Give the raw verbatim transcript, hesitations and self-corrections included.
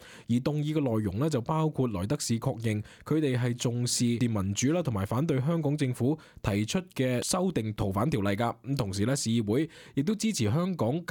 而動議嘅內容呢，就包括萊德士確認佢哋係重視民主啦，同埋反對香港政府提出嘅修訂逃犯條例噶。咁同時呢，市議會亦都支持香港